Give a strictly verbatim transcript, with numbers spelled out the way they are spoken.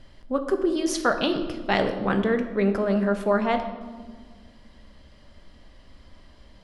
What could we use for ink? Violet wondered, wrinkling her forehead.